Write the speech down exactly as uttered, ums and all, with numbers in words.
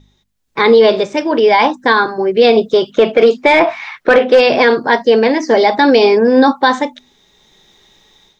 A nivel de seguridad estaba muy bien y qué, qué triste, porque em, aquí en Venezuela también nos pasa